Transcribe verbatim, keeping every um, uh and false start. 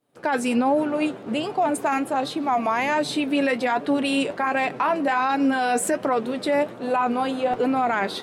Cazinoului din Constanța și Mamaia și vilegiaturii care an de an se produce la noi în oraș.